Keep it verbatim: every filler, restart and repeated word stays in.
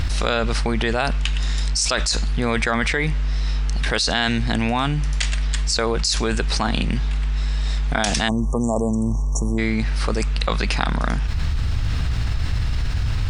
For, before we do that, select your geometry, press M and one, so it's with the plane. Alright, and bring that in to view for the of the camera.